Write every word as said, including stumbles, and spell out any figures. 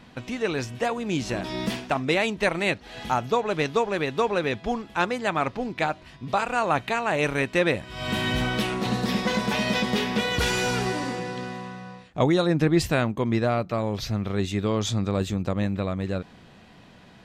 a partir de les deu i mitja. També a internet a w w w punt ametlllamar punt cat barra la cala R T V. Avui a l'entrevista hem convidat els regidors de l'Ajuntament de l'Ametlla